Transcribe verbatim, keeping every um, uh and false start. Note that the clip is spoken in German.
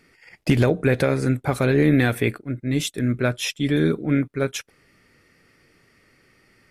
Die Laubblätter sind parallelnervig und nicht in Blattstiel und Blattspreite.